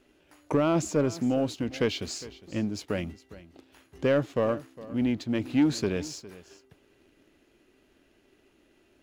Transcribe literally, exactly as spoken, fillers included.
Grass that is most nutritious in the spring. Therefore, we need to make use of this